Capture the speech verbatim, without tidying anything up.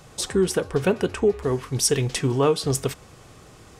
screws that prevent the tool probe from sitting too low, since the